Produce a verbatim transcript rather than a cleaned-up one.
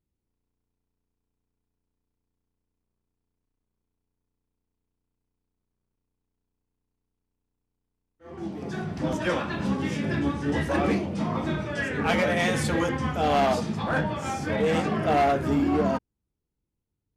Let's do it. Bobby? I got to answer with uh, in, uh, the. Uh